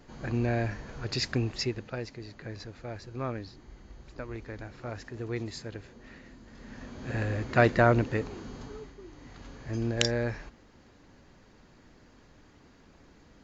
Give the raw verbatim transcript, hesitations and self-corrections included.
and uh, I just couldn't see the place because it's going so fast. At the moment it's, it's not really going that fast because the wind is sort of uh, died down a bit, and uh,